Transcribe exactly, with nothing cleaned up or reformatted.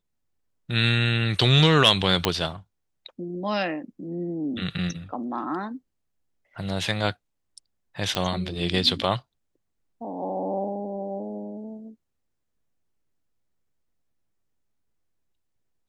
음, 동물로 한번 해보자. 동물, 음, 음, 음. 잠깐만. 하나 생각해서 한번 음, 얘기해줘봐. 어,